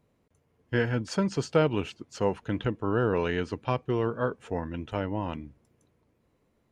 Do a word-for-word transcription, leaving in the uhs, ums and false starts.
It had since established itself contemporarily as a popular art form in Taiwan.